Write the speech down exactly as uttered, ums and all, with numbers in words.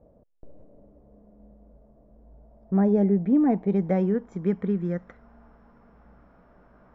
Моя любимая передает тебе привет.